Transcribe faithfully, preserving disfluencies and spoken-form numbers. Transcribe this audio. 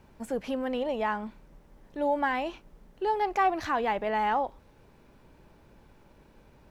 หนังสือพิมพ์วันนี้หรือยังรู้ไหมเรื่องนั้นใกล้เป็นข่าวใหญ่ไปแล้ว